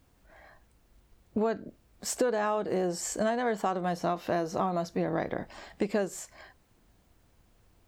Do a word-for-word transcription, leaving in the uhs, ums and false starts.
what stood out is, and I never thought of myself as, oh, I must be a writer, because